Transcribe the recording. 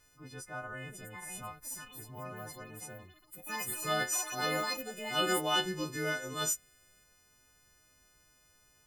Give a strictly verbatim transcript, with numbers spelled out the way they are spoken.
You just gotta raise it. It's more or less what you're saying. Because I wonder why people do it unless